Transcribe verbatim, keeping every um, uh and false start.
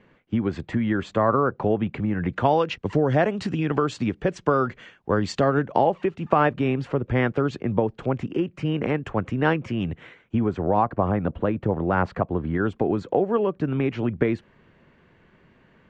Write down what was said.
He was a two-year starter at Colby Community College before heading to the University of Pittsburgh, where he started all fifty-five games for the Panthers in both twenty eighteen and twenty nineteen. He was a rock behind the plate over the last couple of years, but was overlooked in the Major League Baseball.